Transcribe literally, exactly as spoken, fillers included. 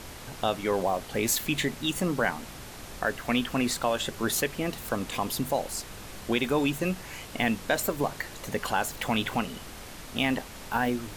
of Your Wild Place featured Ethan Brown, our twenty twenty scholarship recipient from Thompson Falls. Way to go, Ethan, and best of luck to the class of twenty twenty. And I